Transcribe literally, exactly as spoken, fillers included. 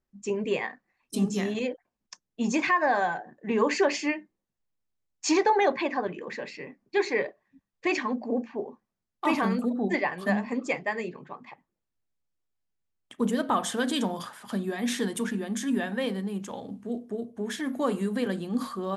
景点，景点以及以及它的旅游设施，其实都没有配套的旅游设施，就是非常古朴、哦、非常古朴自然的、很, 很简单的一种状态。我觉得保持了这种很原始的，就是原汁原味的那种，不不不是过于为了迎合